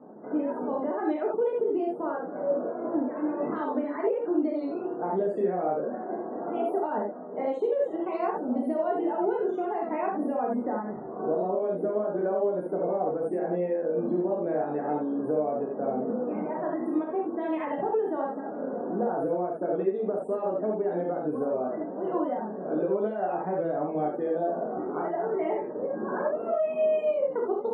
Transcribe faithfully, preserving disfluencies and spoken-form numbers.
أحلى شيء هذا. سؤال، شنو الحياة بالزواج الأول وشلون الحياة بالزواج الثاني؟ والله هو الزواج الأول استقرار، بس يعني انجبرنا يعني على الزواج الثاني. يعني أخذت المرحلة الثانية على حب الزواج؟ لا، زواج تقليدي بس صار الحب يعني بعد الزواج. الأولى؟ الأولى أحبها أمها كذا. الأولى؟